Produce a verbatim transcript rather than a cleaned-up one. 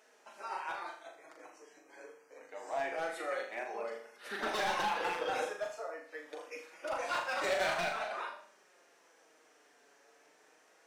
Like a rider. That's all right, handle it. I said, that's all right, big boy.